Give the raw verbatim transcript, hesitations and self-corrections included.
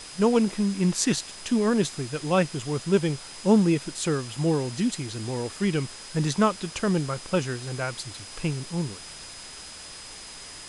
No one can insist too earnestly that life is worth living only if it serves moral duties and moral freedom, and is not determined by pleasures and absence of pain only.